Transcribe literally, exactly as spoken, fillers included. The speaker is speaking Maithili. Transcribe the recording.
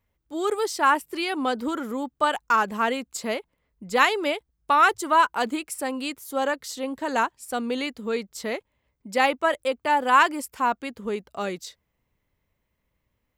पूर्व शास्त्रीय मधुर रूप पर आधारित छै जाहिमे पाँच वा अधिक सङ्गीत स्वरक शृंखला सम्मिलित होइत छै जाहि पर एकटा राग स्थापित होइत अछि।